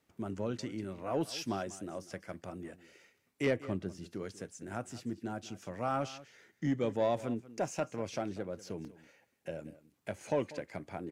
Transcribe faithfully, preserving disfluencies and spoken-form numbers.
Man wollte ihn rausschmeißen aus der Kampagne. Er konnte sich durchsetzen. Er hat sich mit Nigel Farage überworfen. Das hat wahrscheinlich aber zum ähm, Erfolg der Kampagne